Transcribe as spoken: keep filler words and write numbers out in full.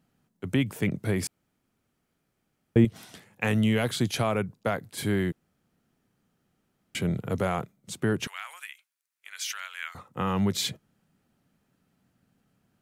a big think piece, and you actually charted back to about spirituality in Australia, um, which